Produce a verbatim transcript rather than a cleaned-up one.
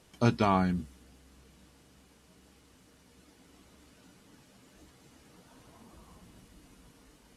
A dime.